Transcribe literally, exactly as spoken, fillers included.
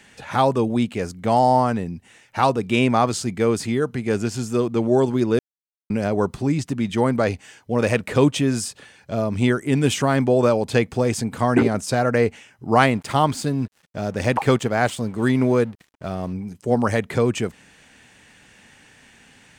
how the week has gone and how the game obviously goes here, because this is the, the world we live in. Uh, we're pleased to be joined by one of the head coaches um, here in the Shrine Bowl that will take place in Kearney on Saturday, Ryan Thompson, uh, the head coach of Ashland Greenwood, um, former head coach of